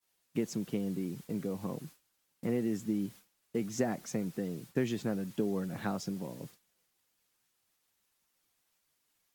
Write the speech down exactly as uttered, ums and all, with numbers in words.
get some candy, and go home. And it is the exact same thing. There's just not a door and a house involved.